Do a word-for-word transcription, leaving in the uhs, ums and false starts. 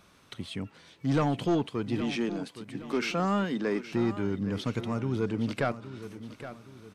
Il a entre autres dirigé l'Institut Cochin, il a été de mille neuf cent quatre-vingt-douze à deux mille quatre